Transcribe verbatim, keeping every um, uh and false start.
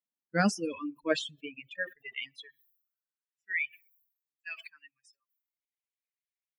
Groslow, on the question being interpreted, answered, Three, without counting myself.